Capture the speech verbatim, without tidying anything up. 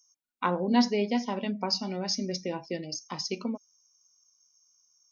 Algunas de ellas abren paso a nuevas investigaciones, así como